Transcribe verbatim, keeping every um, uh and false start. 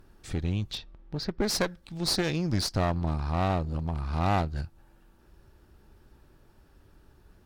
diferente, você percebe que você ainda está amarrado, amarrada